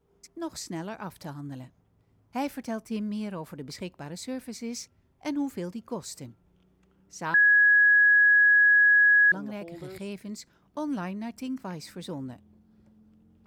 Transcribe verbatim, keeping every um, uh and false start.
nog sneller af te handelen. Hij vertelt Tim meer over de beschikbare services en hoeveel die kosten. Samen belangrijke gegevens online naar Thinkwise verzonden.